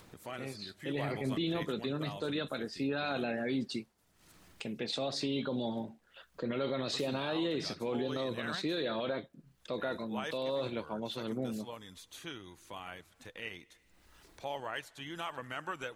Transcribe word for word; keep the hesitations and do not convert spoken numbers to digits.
Es, él es argentino, pero tiene una historia parecida a la de Avicii, que empezó así como que no lo conocía nadie y se fue volviendo conocido y ahora toca con todos los famosos del mundo. Paul writes, "Do you not remember that